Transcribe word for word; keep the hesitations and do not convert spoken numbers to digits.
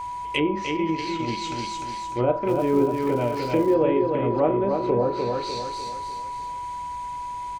A C Suite. What that's going to do is it's going to simulate, it's going to run this source.